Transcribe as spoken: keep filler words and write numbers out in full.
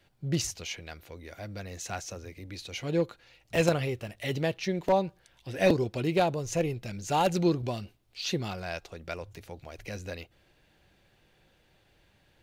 biztos, hogy nem fogja. Ebben én száz százalékig biztos vagyok. Ezen a héten egy meccsünk van, az Európa Ligában szerintem Salzburgban simán lehet, hogy Belotti fog majd kezdeni.